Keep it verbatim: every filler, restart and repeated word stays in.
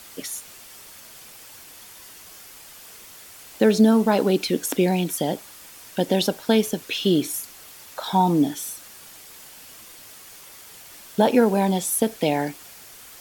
Yes. There's no right way to experience it, but there's a place of peace, calmness. Let your awareness sit there